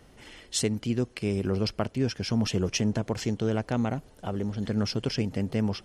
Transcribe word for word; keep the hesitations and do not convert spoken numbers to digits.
sentido que los dos partidos, que somos el ochenta por ciento de la Cámara, hablemos entre nosotros e intentemos